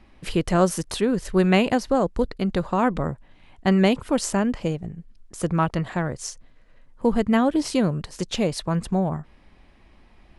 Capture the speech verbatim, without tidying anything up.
If he tells the truth, we may as well put into harbour and make for Sandhaven, said Martin Harris, who had now resumed the chase once more.